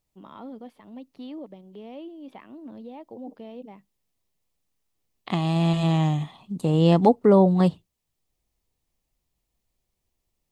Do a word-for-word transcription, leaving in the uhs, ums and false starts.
Mở rồi có sẵn máy chiếu và bàn ghế sẵn nữa, giá cũng ok ấy bà. À, vậy book luôn đi.